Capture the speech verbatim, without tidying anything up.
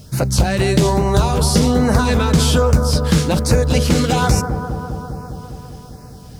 Verteidigung außen, Heimatschutz nach tödlichen Rasten.